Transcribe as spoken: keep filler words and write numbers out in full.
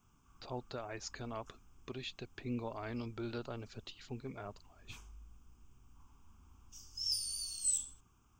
Taut der Eiskern ab, bricht der Pingo ein und bildet eine Vertiefung im Erdreich.